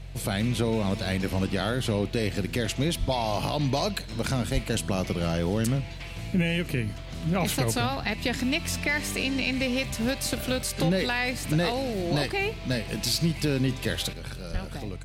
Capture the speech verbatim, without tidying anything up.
Fijn, zo aan het einde van het jaar, zo tegen de kerstmis. Bah, hambak. We gaan geen kerstplaten draaien, hoor je me? Nee, oké. Okay. Is dat zo? Heb je niks kerst in, in de hit Hutse Fluts toplijst? Nee, nee, oh, nee, oké. Okay. Nee, het is niet, uh, niet kerstig, uh, okay. Gelukkig.